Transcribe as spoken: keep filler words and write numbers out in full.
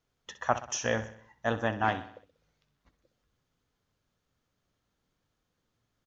cartref elfennau.